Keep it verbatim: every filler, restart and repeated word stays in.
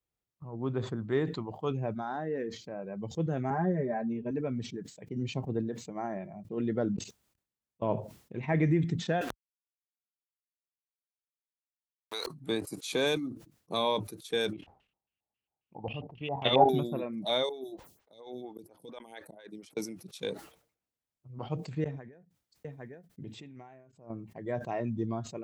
موجودة في البيت وباخدها معايا الشارع، باخدها معايا يعني غالبا مش لبس، أكيد مش هاخد اللبس معايا يعني هتقول لي بلبس. طب الحاجة دي بتتشال؟ بتتشال. اه بتتشال. وبحط فيها او حاجات مثلا؟ او او بتاخدها معاك عادي، مش لازم تتشال. بحط فيها حاجات؟ فيها حاجات بتشيل معايا مثلا حاجات عندي مثلا؟